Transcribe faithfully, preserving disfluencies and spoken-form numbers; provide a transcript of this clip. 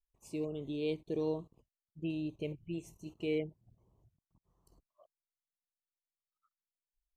azione dietro, di tempistiche.